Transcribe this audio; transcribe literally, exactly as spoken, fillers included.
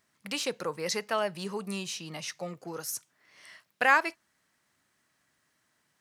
když je pro věřitele výhodnější než konkurz. Právě